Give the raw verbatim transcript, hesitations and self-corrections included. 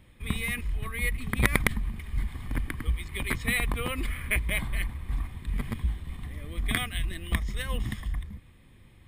Me N four eighty here. Hope he's got his hair done. There we're going, and then myself.